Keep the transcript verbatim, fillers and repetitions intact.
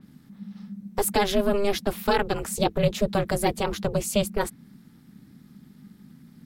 Скажи вы мне, что в Фэрбанкс я полечу только за тем, чтобы сесть на...